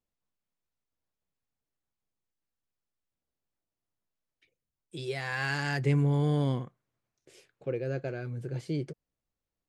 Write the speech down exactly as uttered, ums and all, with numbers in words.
いやー、でも、これがだから難しいと。